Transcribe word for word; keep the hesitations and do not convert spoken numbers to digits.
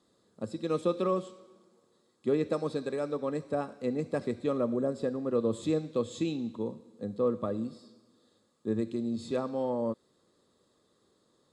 Así que nosotros, que hoy estamos entregando con esta, en esta gestión la ambulancia número doscientos cinco en todo el país, desde que iniciamos